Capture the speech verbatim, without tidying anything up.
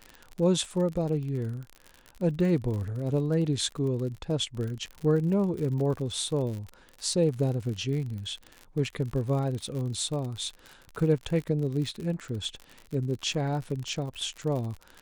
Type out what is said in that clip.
was for about a year a day boarder at a ladies' school in Testbridge, where no immortal soul, save that of a genius, which can provide its own sauce, could have taken the least interest in the chaff and chopped straw